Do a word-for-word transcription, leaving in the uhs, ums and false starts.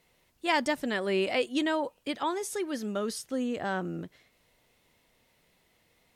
Yeah, definitely. I, you know, it honestly was mostly um,